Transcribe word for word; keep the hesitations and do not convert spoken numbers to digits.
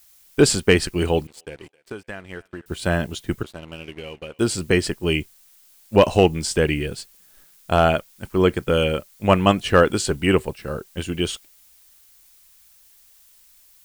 This is basically holding steady. It says down here three percent. It was two percent a minute ago, but this is basically what holding steady is. Uh, if we look at the one-month chart, this is a beautiful chart. As we just